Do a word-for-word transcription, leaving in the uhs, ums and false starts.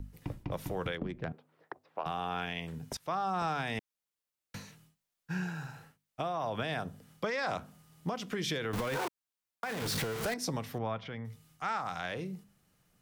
a four-day weekend. It's fine. It's fine. Oh, man. But yeah, much appreciated, everybody. My name is Kurt. Thanks so much for watching. I